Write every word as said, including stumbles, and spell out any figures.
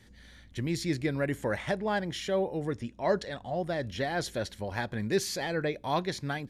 Jamisi is getting ready for a headlining show over at the Art and All That Jazz Festival happening this Saturday, August nineteenth.